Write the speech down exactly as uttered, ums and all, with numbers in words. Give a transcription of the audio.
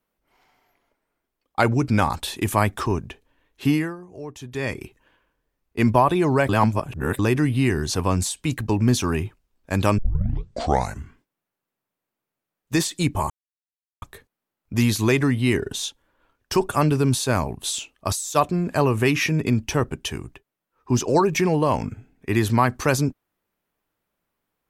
I would not, if I could, here or today, embody a requiem for later years of unspeakable misery and un- crime. This epoch, these later years, took unto themselves a sudden elevation in turpitude, whose origin alone it is my present